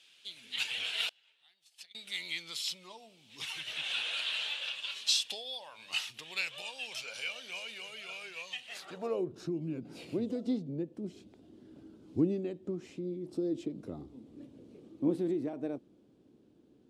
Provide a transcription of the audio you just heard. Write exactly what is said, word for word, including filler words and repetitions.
I'm thinking in the snow. Storm. To bude bouře. Jo, jo, jo, jo, jo. Ty budou čumět. Oni totiž netuší. Oni netuší, co je čeká. Musím říct, já teda